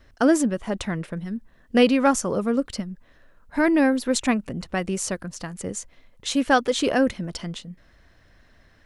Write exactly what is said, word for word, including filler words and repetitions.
Elizabeth had turned from him. Lady Russell overlooked him. Her nerves were strengthened by these circumstances. She felt that she owed him attention.